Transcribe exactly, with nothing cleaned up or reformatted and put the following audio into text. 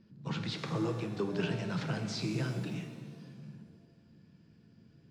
Może być prologiem do uderzenia na Francję i Anglię.